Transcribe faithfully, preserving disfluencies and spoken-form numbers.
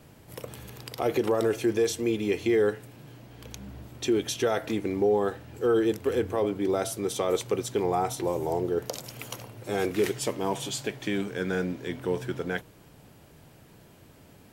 I could run her through this media here to extract even more, or it, it'd probably be less than the sawdust, but it's going to last a lot longer, and give it something else to stick to, and then it'd go through the next.